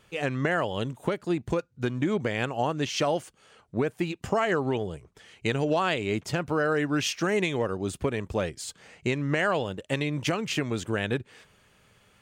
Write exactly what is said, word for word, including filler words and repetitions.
and Maryland quickly put the new ban on the shelf with the prior ruling. In Hawaii, a temporary restraining order was put in place. In Maryland, an injunction was granted